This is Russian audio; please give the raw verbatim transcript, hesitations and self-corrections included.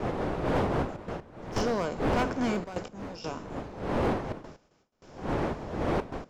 джой как наебать мужа